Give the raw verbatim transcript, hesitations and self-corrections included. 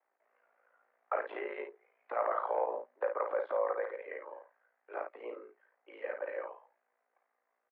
Allí trabajó de profesor de griego, latín y hebreo.